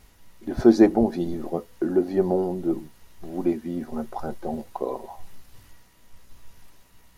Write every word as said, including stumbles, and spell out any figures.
Il faisait bon vivre, le vieux monde voulait vivre un printemps encore.